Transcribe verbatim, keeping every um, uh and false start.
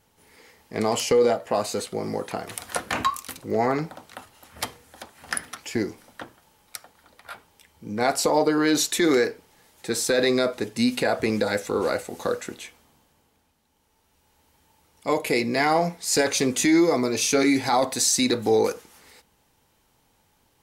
And I'll show that process one more time. One, two. And that's all there is to it to setting up the decapping die for a rifle cartridge. Okay, now section two, I'm going to show you how to seat a bullet.